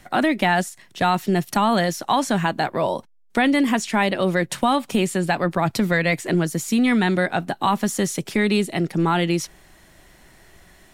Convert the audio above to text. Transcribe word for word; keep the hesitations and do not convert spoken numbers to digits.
Other guest, Joff Naftalis, also had that role. Brendan has tried over twelve cases that were brought to verdicts and was a senior member of the Office's Securities and Commodities